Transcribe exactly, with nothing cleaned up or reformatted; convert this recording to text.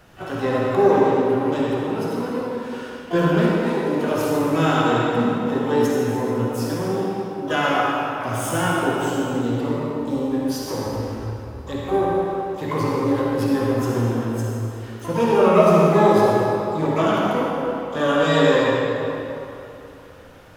Tagliare poi il momento dello studio permette di trasformare tutte queste informazioni da passato subito in storia. Ecco che cosa vuol dire acquisire consapevolezza. Sapete dalla base di cosa? Io parto per avere